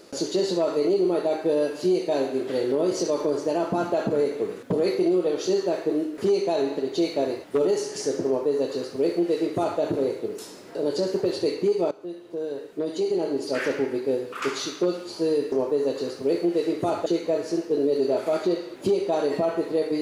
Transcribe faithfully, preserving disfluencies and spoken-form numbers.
Succesul va veni numai dacă fiecare dintre noi se va considera parte a proiectului. Proiectul nu reușesc dacă fiecare dintre cei care doresc să promoveze acest proiect nu devin parte a proiectului. În această perspectivă, atât noi cei din administrația publică, cât și toți promoveze acest proiect, nu devin parte cei care sunt în mediul de afaceri, fiecare în parte trebuie